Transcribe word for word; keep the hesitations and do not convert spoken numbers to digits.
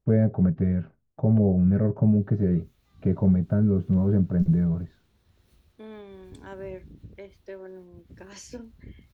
pueden cometer como un error común que se que cometan los nuevos emprendedores? Mm, a ver, este, bueno, en mi caso,